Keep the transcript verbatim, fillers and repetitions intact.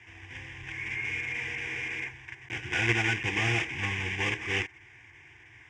Aku akan coba mengubur ke